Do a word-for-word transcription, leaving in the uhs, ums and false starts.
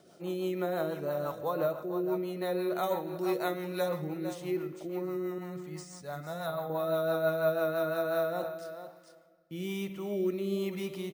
ماذا خلقوا من الأرض أم لهم شرك في السماوات ائتوني بكتاب